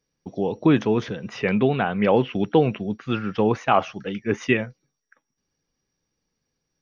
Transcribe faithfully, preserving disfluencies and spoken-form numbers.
国贵州省黔东南苗族侗族自治州下属的一个县。